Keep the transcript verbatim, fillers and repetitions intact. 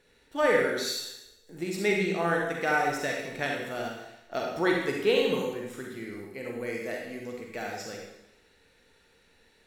players, these maybe aren't the guys that can kind of uh, uh, break the game open for you in a way that you look at guys like